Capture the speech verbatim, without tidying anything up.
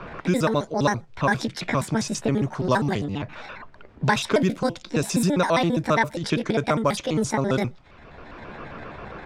Bir zaman olan takipçi kasma sistemini kullanmayın ya. Başka bir podcast'te sizinle aynı tarafta içerik üreten başka insanların